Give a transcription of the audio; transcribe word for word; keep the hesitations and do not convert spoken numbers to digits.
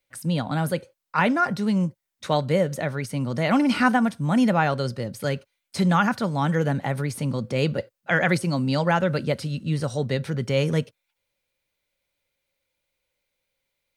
meal. And I was like, I'm not doing twelve bibs every single day. I don't even have that much money to buy all those bibs. Like to not have to launder them every single day, but, or every single meal rather, but yet to use a whole bib for the day. Like